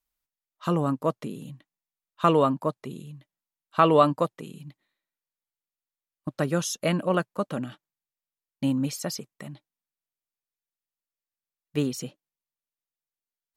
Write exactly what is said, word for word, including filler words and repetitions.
Haluan kotiin, haluan kotiin, haluan kotiin. Mutta jos en ole kotona, niin missä sitten? Viisi.